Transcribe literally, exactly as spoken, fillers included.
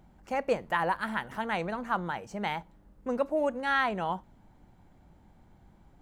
แค่เปลี่ยนจานและอาหารข้างในไม่ต้องทำใหม่ใช่ไหมมึงก็พูดง่ายเนาะ